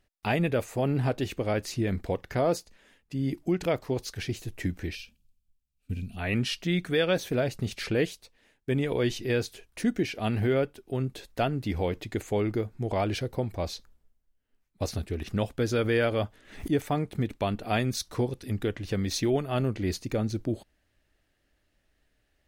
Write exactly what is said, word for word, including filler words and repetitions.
Eine davon hatte ich bereits hier im Podcast, die Ultrakurzgeschichte typisch. Für den Einstieg wäre es vielleicht nicht schlecht, wenn ihr euch erst typisch anhört und dann die heutige Folge Moralischer Kompass. Was natürlich noch besser wäre, ihr fangt mit Band eins Kurt in göttlicher Mission an und lest die ganze Buch.